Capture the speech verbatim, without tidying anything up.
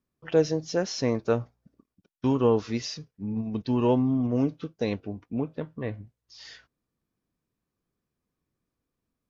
trezentos e sessenta. Durou, vice. Durou muito tempo. Muito tempo mesmo.